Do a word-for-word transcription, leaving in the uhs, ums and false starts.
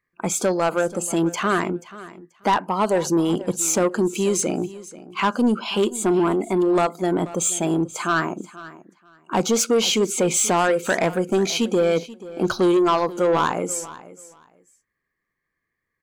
I still love her at the same time. That bothers me. It's so confusing. How can you hate someone and love them at the same time? I just wish she would say sorry for everything she did, including all of the lies.